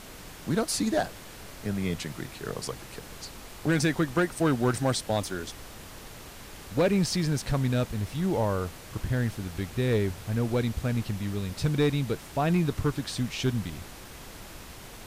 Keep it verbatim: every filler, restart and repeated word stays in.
We don't see that in the ancient Greek heroes like Achilles. We're going to take a quick break for a word from our sponsors. Wedding season is coming up, and if you are preparing for the big day, I know wedding planning can be really intimidating, but finding the perfect suit shouldn't be.